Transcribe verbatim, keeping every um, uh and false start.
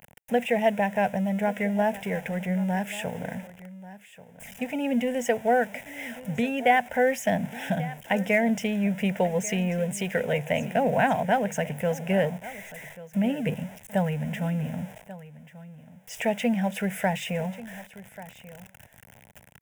Lift your head back up and then drop your left ear toward your left shoulder. You can even do this at work. Be that person. I guarantee you people will see you and secretly think, oh wow, that looks like it feels good. Maybe they'll even join you. Stretching helps refresh you.